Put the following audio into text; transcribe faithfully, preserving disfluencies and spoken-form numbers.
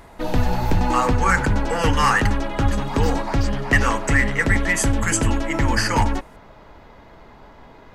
I'll work all night till dawn, and I'll clean every piece of crystal in your shop.